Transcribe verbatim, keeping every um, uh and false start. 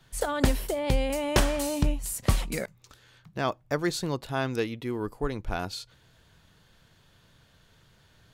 It's on your face. You're now, every single time that you do a recording pass,